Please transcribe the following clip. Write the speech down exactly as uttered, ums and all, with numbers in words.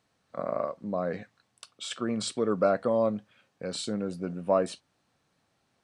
uh, my screen splitter back on as soon as the device